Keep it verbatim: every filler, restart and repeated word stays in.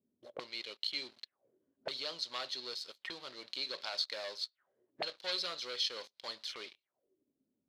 per meter cubed, a Young's modulus of two hundred gigapascals, and a Poisson's ratio of zero point three.